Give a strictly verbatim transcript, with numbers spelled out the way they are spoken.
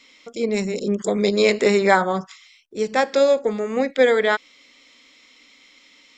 tiene inconvenientes, digamos, y está todo como muy programado